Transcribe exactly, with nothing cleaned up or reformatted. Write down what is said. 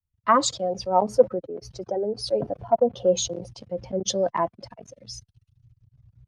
Ashcans were also produced to demonstrate the publications to potential advertisers.